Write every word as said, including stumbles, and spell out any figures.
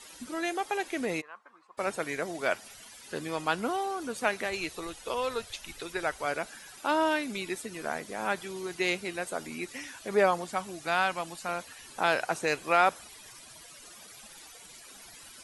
un problema para que me dieran permiso para salir a jugar. Entonces mi mamá, no, no salga ahí, solo todos los chiquitos de la cuadra, ay, mire señora, ya, ayúde, déjela salir, ay, vea, vamos a jugar, vamos a, a, a hacer rap.